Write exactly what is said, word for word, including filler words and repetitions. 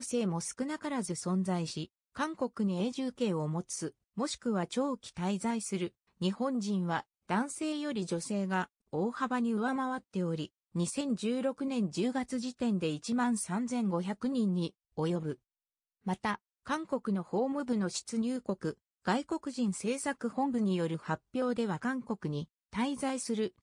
性も少なからず存在し、韓国に永住権を持つ、もしくは長期滞在する日本人は男性より女性が大幅に上回っており、にせんじゅうろくねんじゅうがつ時点でいちまんさんぜんごひゃくにんに及ぶ。また、韓国の法務部の出入国、外国人政策本部による発表では韓国に滞在する